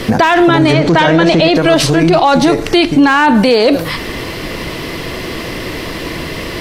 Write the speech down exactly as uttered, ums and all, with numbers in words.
তার মানে তার মানে এই প্রশ্নটি অযৌক্তিক না দেব।